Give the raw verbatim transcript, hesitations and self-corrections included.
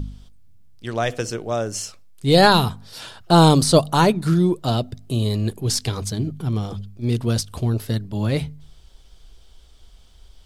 your life as it was. Yeah. Um, so I grew up in Wisconsin. I'm a Midwest corn-fed boy.